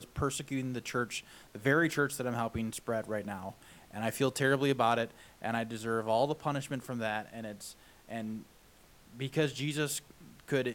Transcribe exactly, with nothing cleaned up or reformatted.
persecuting the church, the very church that I'm helping spread right now. And I feel terribly about it, and I deserve all the punishment from that. And it's and because Jesus could